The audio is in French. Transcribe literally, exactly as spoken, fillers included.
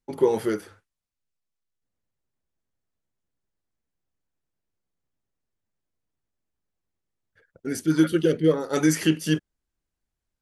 Quoi en fait? Une espèce de truc un peu in- indescriptible.